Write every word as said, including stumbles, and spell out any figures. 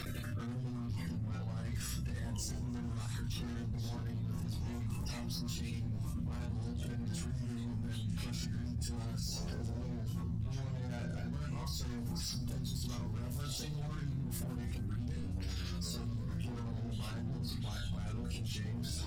Early in my life, dancing in the rocker chair in the morning with his big Thompson chain, wide open dream and pushing into us. Morning, I, I learned also some things about referencing wording before they can read it. So, you know, Bibles, Bible, King James.